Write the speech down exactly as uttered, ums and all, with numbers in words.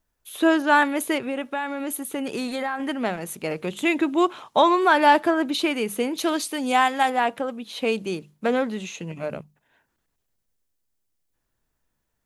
söz vermesi, verip vermemesi seni ilgilendirmemesi gerekiyor. Çünkü bu onunla alakalı bir şey değil. Senin çalıştığın yerle alakalı bir şey değil. Ben öyle düşünüyorum.